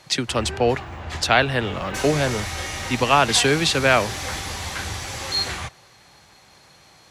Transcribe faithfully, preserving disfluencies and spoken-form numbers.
kollektiv transport, detailhandel og engroshandel, liberale serviceerhverv,